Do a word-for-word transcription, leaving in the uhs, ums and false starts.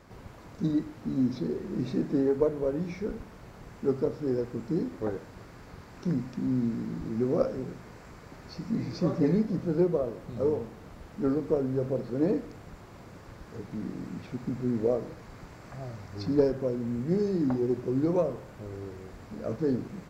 Et, et c'était Van Walich, le café d'à côté, ouais. qui, qui le voit, c'était lui qui faisait bal. Mmh. Alors, le local lui appartenait, et puis il s'occupait du bal. Ah, oui. S'il n'avait pas diminué, il n'y aurait pas eu de bal. Euh... Enfin,